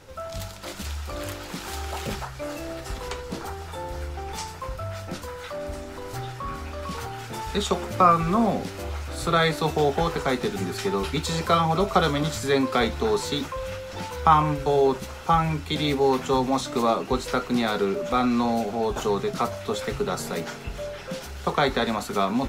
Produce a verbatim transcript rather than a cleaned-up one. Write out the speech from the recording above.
で食パンのスライス方法って書いてるんですけど、いちじかんほど軽めに自然解凍し、パン棒、パン切り包丁もしくはご自宅にある万能包丁でカットしてくださいと書いてありますが、も